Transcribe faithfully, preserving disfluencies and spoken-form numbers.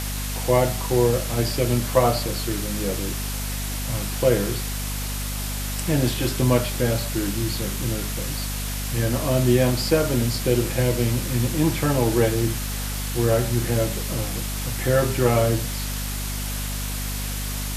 quad-core i seven processor than the other uh, players, and it's just a much faster user interface. And on the M seven, instead of having an internal RAID where you have uh, a pair of drives